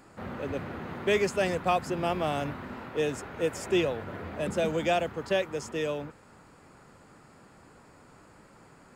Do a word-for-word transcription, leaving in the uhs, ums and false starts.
The biggest thing that pops in my mind is it's steel, and so we got to protect the steel.